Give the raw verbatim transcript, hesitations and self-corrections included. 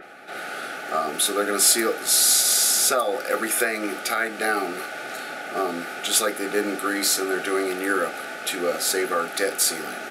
Um, so they're going to seal, sell everything tied down, um, just like they did in Greece and they're doing in Europe, to uh, save our debt ceiling.